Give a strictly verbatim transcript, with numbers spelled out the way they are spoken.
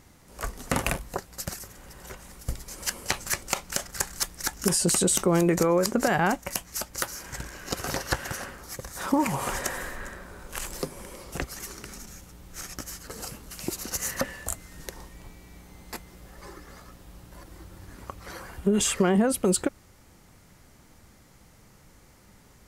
This is just going to go in the back. Oh. My husband's cooking.